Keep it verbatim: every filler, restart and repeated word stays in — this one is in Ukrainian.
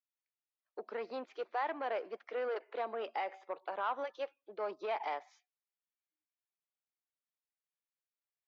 Українські фермери відкрили прямий експорт равликів до Є С.